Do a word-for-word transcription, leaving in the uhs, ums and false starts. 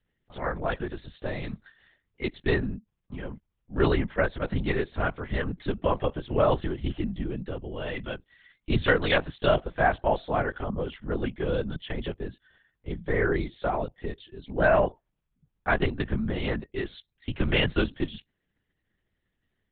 are likely to sustain. It's been, you know, really impressive. I think it is time for him to bump up as well, see what he can do in Double A. But he's certainly got the stuff. The fastball slider combo is really good, and the changeup is a very solid pitch as well. I think the command is he commands those pitches